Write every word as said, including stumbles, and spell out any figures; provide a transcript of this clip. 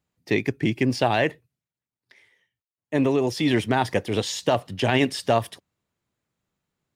take a peek inside. And the Little Caesars mascot, there's a stuffed, giant stuffed